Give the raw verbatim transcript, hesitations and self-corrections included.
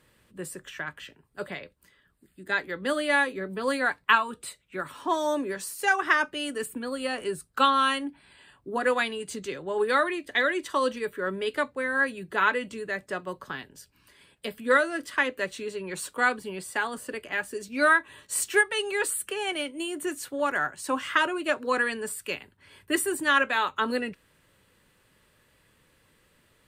this extraction. Okay. You got your milia, your milia out, you're home, you're so happy, this milia is gone. What do I need to do? Well, we already, I already told you if you're a makeup wearer, you got to do that double cleanse. If you're the type that's using your scrubs and your salicylic acids, you're stripping your skin. It needs its water. So how do we get water in the skin? This is not about, I'm going to